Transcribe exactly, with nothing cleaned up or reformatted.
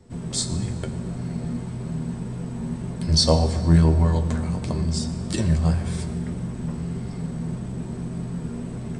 sleep, and solve real-world problems in your life.